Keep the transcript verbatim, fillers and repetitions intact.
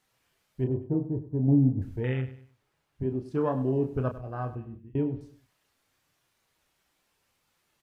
pelo seu testemunho de fé, pelo seu amor pela palavra de Deus.